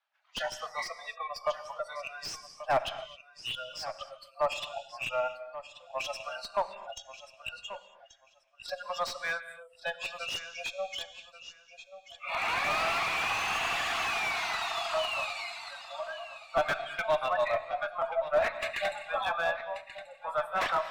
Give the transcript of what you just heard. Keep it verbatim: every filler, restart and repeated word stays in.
Często te osoby niepełnosprawne pokazują, że jest inaczej, że są pewne trudności, że można spełniać skoki, znaczy można spełniać skoki. I wtedy można sobie, wydaje mi się, że się nauczyć, że się nauczyć. Mamy Szymona Nowa, będziemy, zaznaczam,